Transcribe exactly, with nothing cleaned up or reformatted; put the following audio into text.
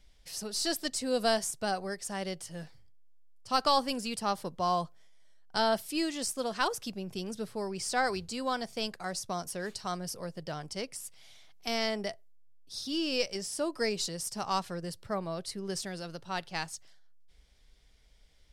So it's just the two of us, but we're excited to talk all things Utah football. A few just little housekeeping things before we start. We do want to thank our sponsor, Thomas Orthodontics, and he is so gracious to offer this promo to listeners of the podcast.